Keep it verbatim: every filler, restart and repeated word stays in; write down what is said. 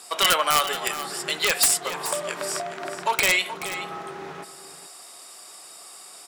Otra rebanada de Jeffs. En Jeffs. Jeffs. Jeffs. Ok. Ok.